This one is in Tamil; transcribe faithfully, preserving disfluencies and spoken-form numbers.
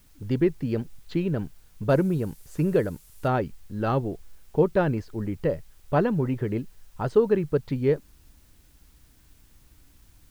திபெத்தியம், சீனம், பர்மியம், சிங்களம், தாய், லாவோ, கோட்டானீஸ் உள்ளிட்ட பல மொழிகளில் அசோகரைப் பற்றிய.